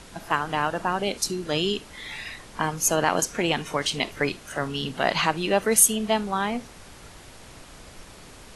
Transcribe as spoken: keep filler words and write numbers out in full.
found out about it too late. Um, so that was pretty unfortunate for, for me. But have you ever seen them live?